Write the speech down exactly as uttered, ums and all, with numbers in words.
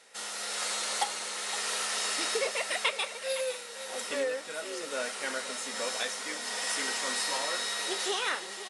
Can you lift it up so the camera can see both ice cubes? See which one's smaller? You can.